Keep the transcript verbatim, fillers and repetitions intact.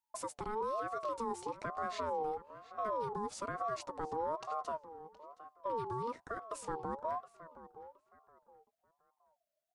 Со стороны я выглядела слегка блаженной, но мне было все равно, что подумают люди. Мне было легко и свободно.